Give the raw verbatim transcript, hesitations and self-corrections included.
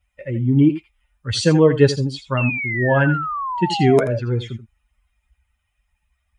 a unique or similar distance from one to two as there is for the